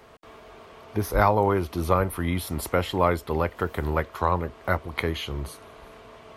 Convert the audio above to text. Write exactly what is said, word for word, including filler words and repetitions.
This alloy is designed for use in specialized electric and electronic applications.